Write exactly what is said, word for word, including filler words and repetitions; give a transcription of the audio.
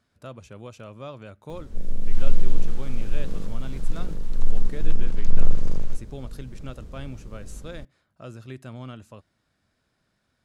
אתה בשבוע שעבר והכל בגלל תיעוד שבו היא נראית רחמנא ליצלן רוקדת בביתה. הסיפור מתחיל בשנת אלפיים שבע עשרה, אז החליטה מונה לפרסם